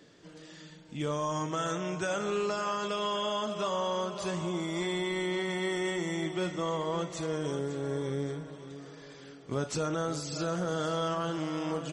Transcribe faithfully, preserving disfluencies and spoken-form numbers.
يا من دل على ذاته بذاته وتنزه عن